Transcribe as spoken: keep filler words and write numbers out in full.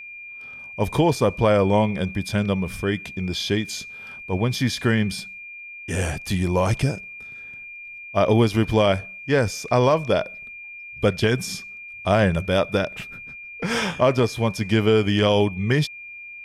Of course, I play along and pretend I'm a freak in the sheets, but when she screams, "Yeah, do you like it?" I always reply, "Yes, I love that. But gents, I ain't about that." I just want to give her the old mish